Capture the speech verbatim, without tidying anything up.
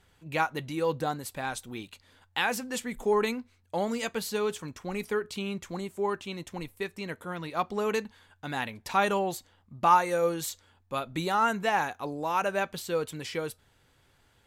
got the deal done this past week. As of this recording, only episodes from twenty thirteen, twenty fourteen, and twenty fifteen are currently uploaded. I'm adding titles, bios, but beyond that, a lot of episodes from the show's